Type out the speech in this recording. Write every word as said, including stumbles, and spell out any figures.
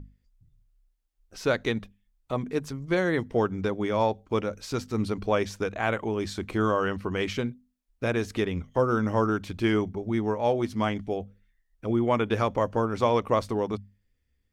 Second, um, it's very important that we all put uh, systems in place that adequately secure our information. That is getting harder and harder to do, but we were always mindful, and we wanted to help our partners all across the world